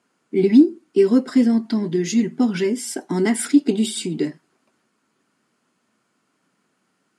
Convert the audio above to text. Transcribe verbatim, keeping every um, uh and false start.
Lui est représentant de Jules Porgès en Afrique du Sud.